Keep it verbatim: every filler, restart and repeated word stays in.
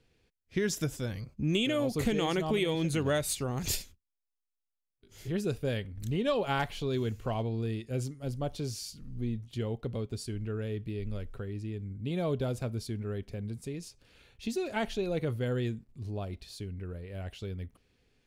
Here's the thing. Nino canonically owns a restaurant. Here's the thing. Nino actually would probably, as as much as we joke about the tsundere being like crazy, and Nino does have the tsundere tendencies, she's a, actually like a very light tsundere actually in the